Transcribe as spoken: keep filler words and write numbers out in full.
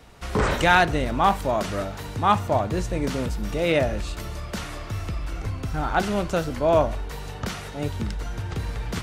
Goddamn, my fault, bro. My fault. This nigga doing some gay ass shit. Nah, I just want to touch the ball. Thank you.